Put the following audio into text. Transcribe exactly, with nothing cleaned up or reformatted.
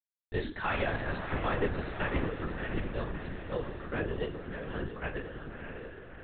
This kayak has provided the study with many films, both credited and uncredited.